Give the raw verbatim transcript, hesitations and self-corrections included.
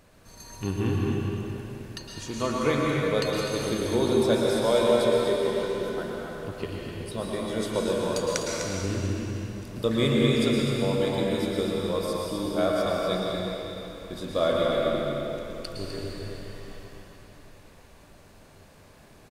Mm-hmm. You should not drink, but if it goes inside the soil, it's okay. Okay. It's not dangerous for the environment. Mm-hmm. The main reason for making this film was to have something which is biodegradable. Okay.